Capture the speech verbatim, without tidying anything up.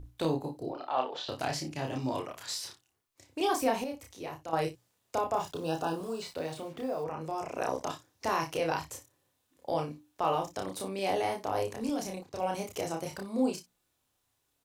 toukokuun alussa taisin käydä Moldovassa. Millaisia hetkiä tai tapahtumia tai muistoja sun työuran varrelta tämä kevät on palauttanut sun mieleen? Tai, tai millaisia niin kuin, tavallaan hetkiä sä oot ehkä muist,